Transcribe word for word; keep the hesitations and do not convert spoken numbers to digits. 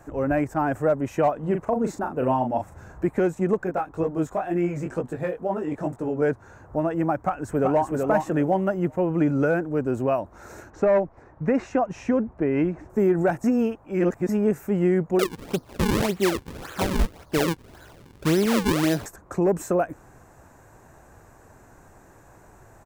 or an eight iron for every shot, you'd probably snap their arm off, because you look at that club as quite an easy club to hit, one that you're comfortable with, one that you might practice with practice a lot, with especially a lot. one that you probably learnt with as well. So this shot should be theoretically easier for you, but to make it happen, bring the next club select.